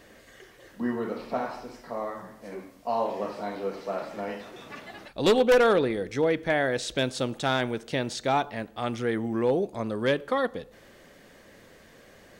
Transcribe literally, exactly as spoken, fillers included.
We were the fastest car in all of Los Angeles last night. A little bit earlier, Joy Paris spent some time with Ken Scott and Andre Rouleau on the red carpet.